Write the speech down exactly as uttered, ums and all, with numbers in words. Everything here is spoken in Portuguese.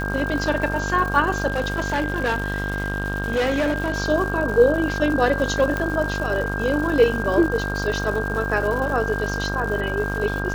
De repente a senhora quer passar? Passa, pode passar e pagar. E aí ela passou, pagou e foi embora e continuou gritando lá de fora. E eu olhei em volta, as pessoas estavam com uma cara horrorosa de assustada, né? E eu falei, o que você